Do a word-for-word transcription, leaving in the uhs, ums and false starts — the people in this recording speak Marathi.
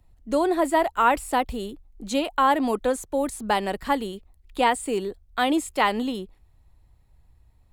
दोन हजार आठ साठी जे. आर. मोटरस्पोर्ट्स बॅनरखाली कॅसील आणि स्टॅन्ली